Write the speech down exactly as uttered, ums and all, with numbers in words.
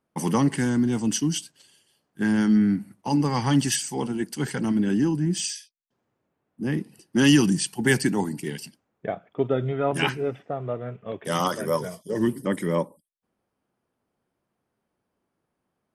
Voor dank, uh, meneer Van Soest. Um, andere handjes voordat ik terug ga naar meneer Yildiz? Nee? Meneer Yildiz, probeert u het nog een keertje. Ja, ik hoop dat ik nu wel ja. verstaanbaar ben. Okay, ja, geweldig. Heel goed, dankjewel.